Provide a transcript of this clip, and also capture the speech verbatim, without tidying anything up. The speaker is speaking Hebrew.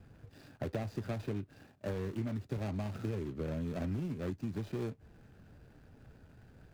הייתה שיחה של אמא נפטרה, מה אחרי? ואני הייתי זה ש...